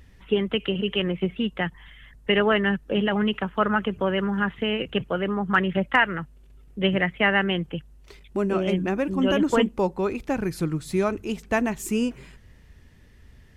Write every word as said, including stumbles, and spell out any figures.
siente que es el que necesita. Pero bueno, es, es la única forma que podemos hacer, que podemos manifestarnos, desgraciadamente. Bueno, eh, a ver, contanos un poco, ¿esta resolución es tan así